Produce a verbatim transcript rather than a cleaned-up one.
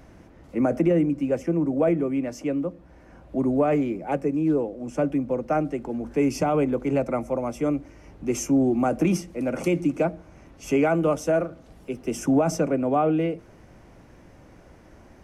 En materia de mitigación, Uruguay lo viene haciendo. Uruguay ha tenido un salto importante, como ustedes saben, lo que es la transformación de su matriz energética, llegando a ser este, su base renovable